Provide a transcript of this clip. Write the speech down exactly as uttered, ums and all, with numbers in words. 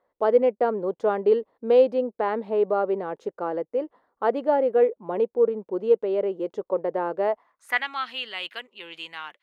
பதினெட்டாம் நூற்றாண்டில் மெய்டிங்கு பாம்ஹெய்பாவின் ஆட்சிக் காலத்தில் அதிகாரிகள் மணிப்பூரின் புதிய பெயரை ஏற்றுக்கொண்டதாக சனமாஹி லைகன் எழுதினார்.